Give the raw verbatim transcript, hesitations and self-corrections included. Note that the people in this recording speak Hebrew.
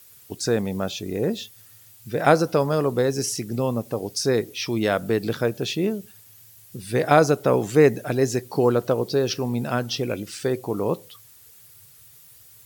רוצה ממה שיש, ואז אתה אומר לו באיזה סגנון אתה רוצה שהוא יאבד לך את השיר, ואז אתה עובד על איזה קול אתה רוצה, יש לו מנעד של אלפי קולות,